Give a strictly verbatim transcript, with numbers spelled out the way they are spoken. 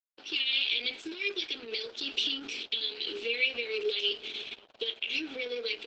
Okay, and it's more of like a milky pink, um, very, very light, but I really like